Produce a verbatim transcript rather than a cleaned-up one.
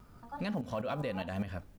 งั้นผมขอดูอัปเดตหน่อยได้ไหมครับ